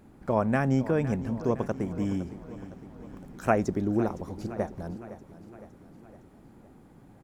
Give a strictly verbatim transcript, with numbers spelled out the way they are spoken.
ก่อนหน้านี้ก็ยังเห็นทำตัวปกติดีใครจะไปรู้หล่ะว่าเขาคิดแบบนั้น